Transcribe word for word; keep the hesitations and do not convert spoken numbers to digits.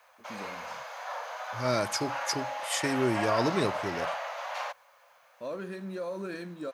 Çok güzel. Ha çok çok şey böyle yağlı mı yapıyorlar? Abi hem yağlı hem yağ